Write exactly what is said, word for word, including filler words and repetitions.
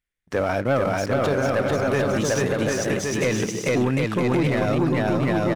Te va de nuevo, el único cuñado